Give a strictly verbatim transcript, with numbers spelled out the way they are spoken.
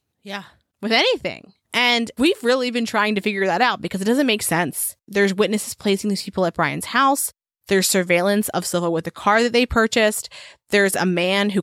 Yeah. With anything. And we've really been trying to figure that out because it doesn't make sense. There's witnesses placing these people at Brian's house. There's surveillance of Silva with the car that they purchased. There's a man who